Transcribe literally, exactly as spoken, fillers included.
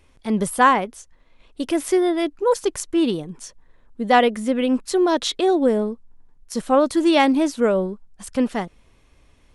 And besides, he considered it most expedient, without exhibiting too much ill will, to follow to the end his role as confessor.